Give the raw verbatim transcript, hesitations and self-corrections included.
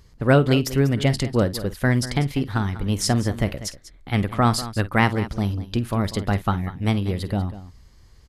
The road leads through majestic woods with ferns ten feet high beneath some of the thickets, and across the gravelly plain deforested by fire many years ago.